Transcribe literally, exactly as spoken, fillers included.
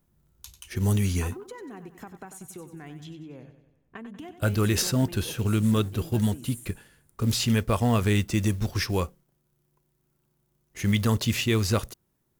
Je m'ennuyais. Adolescente sur le mode romantique, comme si mes parents avaient été des bourgeois. Je m'identifiais aux artistes